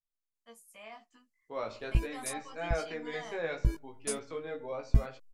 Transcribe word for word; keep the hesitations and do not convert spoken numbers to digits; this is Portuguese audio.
Tá certo. Pô, acho que a Tem que pensar tendência, é, a positivo, tendência né? é essa, porque o seu negócio, eu acho